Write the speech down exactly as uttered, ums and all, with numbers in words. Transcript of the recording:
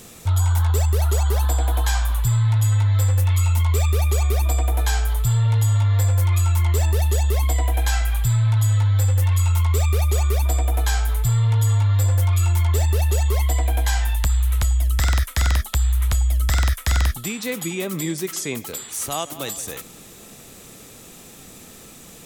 DJ B M music centre सात mile से